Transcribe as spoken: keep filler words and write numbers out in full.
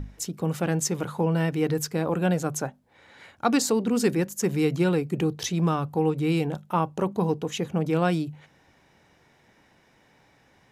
konferenci vrcholné vědecké organizace. Aby soudruzi vědci věděli, kdo třímá kolo dějin a pro koho to všechno dělají,